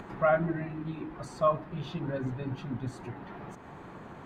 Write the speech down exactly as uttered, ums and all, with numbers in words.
primarily a South Asian residential district.